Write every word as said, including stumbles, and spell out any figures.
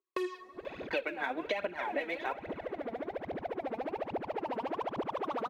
เกิดปัญหาคุณแก้ปัญหาได้ไหมครับ